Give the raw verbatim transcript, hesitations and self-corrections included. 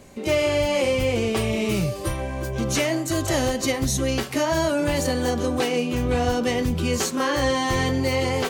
Yeah, your gentle touch and sweet caress. I love the way you rub and kiss my neck.